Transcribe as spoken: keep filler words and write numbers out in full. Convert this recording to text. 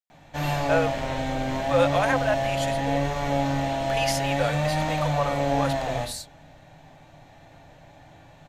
Um, but I haven't had any issues with it. P C though, this has been one of the worst ports.